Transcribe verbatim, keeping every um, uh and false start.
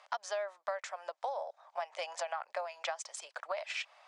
Observe Bertram the Bull when things are not going just as he could wish.